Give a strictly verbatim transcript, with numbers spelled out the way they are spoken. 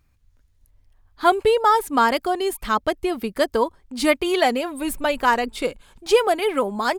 હમ્પીમાં સ્મારકોની સ્થાપત્ય વિગતો જટિલ અને વિસ્મયકારક છે, જે મને રોમાંચિત